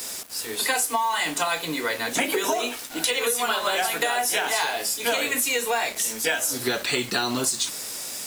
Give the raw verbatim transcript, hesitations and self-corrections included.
Seriously. Look how small I am talking to you right now. Do you really? You can't even see my legs like that? Yes. yes. You can't really. even see his legs. Yes. We've got paid downloads.